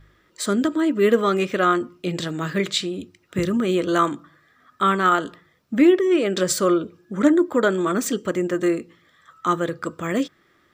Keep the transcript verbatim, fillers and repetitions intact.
சொந்தமாய் வீடு வாங்குகிறான் என்ற மகிழ்ச்சி, பெருமை எல்லாம். ஆனால் வீடு என்ற சொல் உடனுக்குடன் மனசில் பதிந்தது. அவருக்கு பழகி